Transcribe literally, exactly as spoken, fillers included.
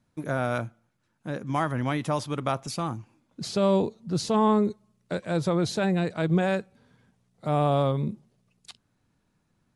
Uh, uh, Marvin, why don't you tell us a bit about the song? So the song, as I was saying, I, I met um,